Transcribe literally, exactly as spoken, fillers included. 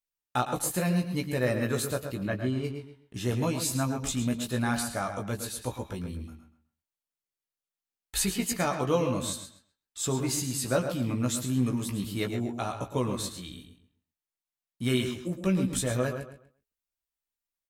a odstranit některé nedostatky v naději, že moji snahu přijme čtenářská obec s pochopením. Psychická odolnost souvisí s velkým množstvím různých jevů a okolností. Jejich úplný přehled